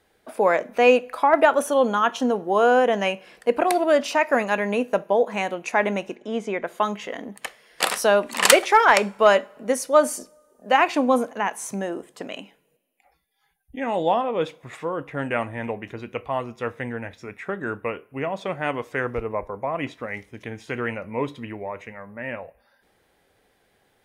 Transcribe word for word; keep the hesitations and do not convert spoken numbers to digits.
for it. They carved out this little notch in the wood, and they, they put a little bit of checkering underneath the bolt handle to try to make it easier to function. So they tried, but this was, the action wasn't that smooth to me. You know, a lot of us prefer a turn-down handle because it deposits our finger next to the trigger, but we also have a fair bit of upper body strength, considering that most of you watching are male.